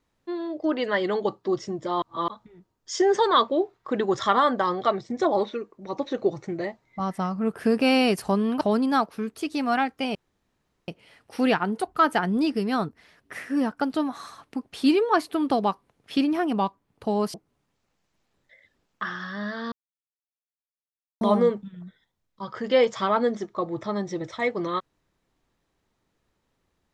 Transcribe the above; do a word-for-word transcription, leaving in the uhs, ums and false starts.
콩굴이나 이런 것도 진짜 음. 신선하고 그리고 잘하는데 안 가면 진짜 맛없을 맛없을 것 같은데. 맞아. 그리고 그게 전, 전이나 굴튀김을 할 때 굴이 안쪽까지 안 익으면 그 약간 좀, 하, 뭐 비린 맛이 좀 더 막, 비린 향이 막 더, 아, 어, 나는 음. 아 그게 잘하는 집과 못하는 집의 차이구나.